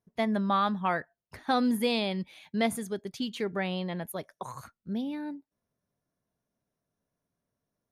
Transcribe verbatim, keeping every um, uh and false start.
then the mom heart comes in, messes with the teacher brain, and it's like, oh, man.